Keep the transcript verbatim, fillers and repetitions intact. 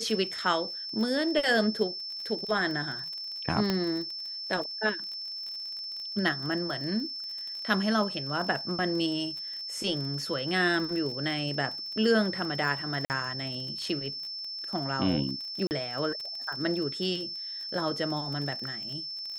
ชีวิตเขาเหมือนเดิมทุกทุกวันนะคะครับอืมแต่ว่าหนังมันเหมือนทำให้เราเห็นว่าแบบมันมีสิ่งสวยงามอยู่ในแบบเรื่องธรรมดาธรรมดาในชีวิตของเราอืมอยู่แล้วอะไรอย่างเงี้ยค่ะมันอยู่ที่เราจะมองมันแบบไหน